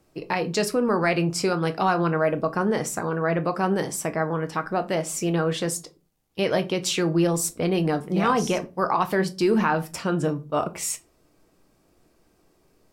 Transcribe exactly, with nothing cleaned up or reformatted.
I just, when we're writing too, I'm like, oh, I want to write a book on this. I want to write a book on this. Like, I want to talk about this, you know, it's just, it like gets your wheel spinning of now yes. I get where authors do have tons of books.